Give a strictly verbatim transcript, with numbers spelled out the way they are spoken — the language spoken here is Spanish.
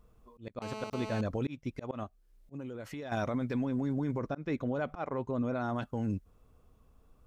la Iglesia Católica en la política, bueno, una bibliografía realmente muy, muy, muy importante, y como era párroco, no era nada más que un,